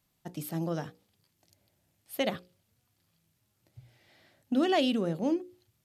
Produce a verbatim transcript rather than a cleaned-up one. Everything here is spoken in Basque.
bat izango da. Zera? Duela hiru egun,